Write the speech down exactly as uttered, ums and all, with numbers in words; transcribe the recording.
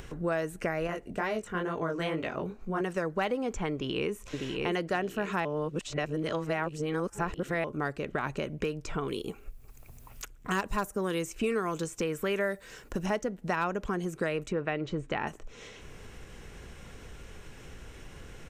was Gaia, Gaetano Orlando, one of their wedding attendees, and a gun for hire, which the market racket Big Tony. At Pasqualoni's funeral just days later, Pipetta vowed upon his grave to avenge his death.